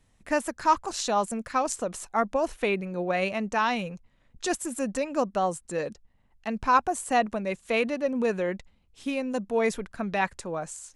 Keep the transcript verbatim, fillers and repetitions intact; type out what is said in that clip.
because the cockle shells and cowslips are both fading away and dying, just as the dingle bells did, and Papa said when they faded and withered, he and the boys would come back to us.